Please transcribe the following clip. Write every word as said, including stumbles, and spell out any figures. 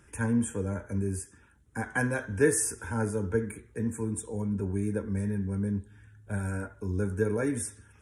times for that, and there's and that this has a big influence on the way that men and women uh, live their lives.